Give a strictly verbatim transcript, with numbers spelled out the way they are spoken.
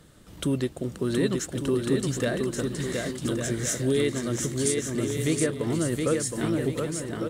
tout décomposé, donc plutôt autodidacte. Donc je jouais dans un groupe qui s'appelait Vagabond à l'époque, c'était un groupe